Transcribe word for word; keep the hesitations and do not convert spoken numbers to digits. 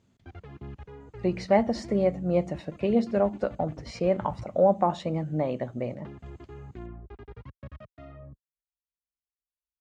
Rykswettersteat miet de ferkearsdrokte om te sjen oft der oanpassingen nedich binne.